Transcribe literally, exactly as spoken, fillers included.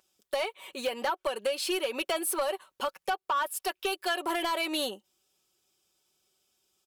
ते यंदा परदेशी रेमिटन्सवर फक्त पाच टक्के कर भरणार आहे मी.